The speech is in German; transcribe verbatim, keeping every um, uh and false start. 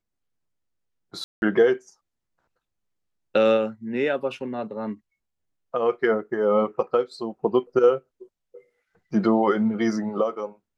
Bist du Bill Gates? Äh, nee, aber schon nah dran. Ah, okay, okay. Äh, vertreibst du Produkte, die du in riesigen Lagern